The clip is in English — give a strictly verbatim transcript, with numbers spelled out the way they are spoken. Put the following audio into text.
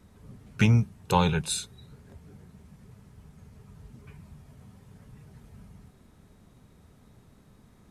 Pink toilets.